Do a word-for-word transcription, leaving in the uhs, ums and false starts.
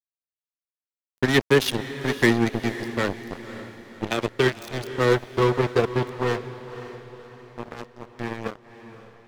Pretty efficient, pretty crazy we can do this card. We have a third choose card, go with that bridge where